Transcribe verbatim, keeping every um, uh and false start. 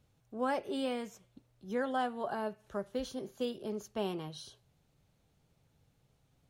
What is your level of proficiency in Spanish?